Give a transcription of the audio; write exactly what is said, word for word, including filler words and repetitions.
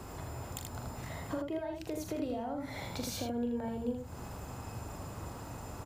Hope you liked this video, just showing you my new